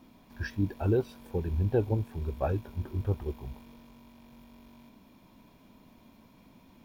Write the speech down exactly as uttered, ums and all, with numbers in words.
Geschieht alles vor dem Hintergrund von Gewalt und Unterdrückung.